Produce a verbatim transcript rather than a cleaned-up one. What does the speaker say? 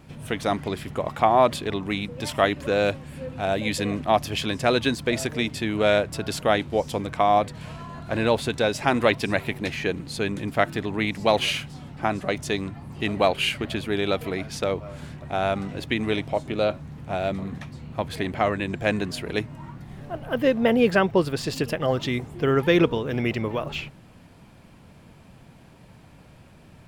For example, if you've got a card, it'll read, describe the, uh, using artificial intelligence basically to uh, to describe what's on the card. And it also does handwriting recognition. So in, in fact, it'll read Welsh handwriting in Welsh, which is really lovely. So um, it's been really popular, um, obviously empowering independence, really. Are there many examples of assistive technology that are available in the medium of Welsh?